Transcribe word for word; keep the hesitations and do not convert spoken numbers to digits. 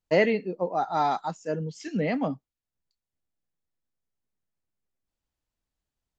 série, a, a, a série no cinema,